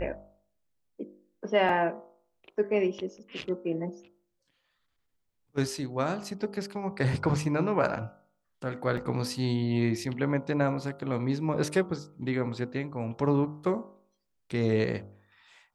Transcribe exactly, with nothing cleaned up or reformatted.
creo. O sea, ¿tú qué dices? ¿Tú qué opinas? Pues igual, siento que es como que, como si no innovaran, tal cual, como si simplemente nada más saquen lo mismo. Es que, pues, digamos, ya tienen como un producto que